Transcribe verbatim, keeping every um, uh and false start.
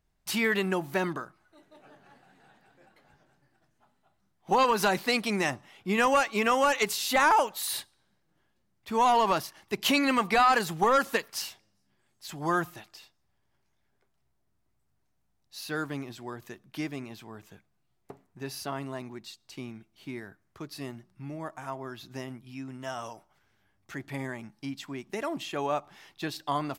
teared in November. What was I thinking then? You know what? You know what? It shouts to all of us. The kingdom of God is worth it. It's worth it. Serving is worth it. Giving is worth it. This sign language team here puts in more hours than you know preparing each week. They don't show up just on the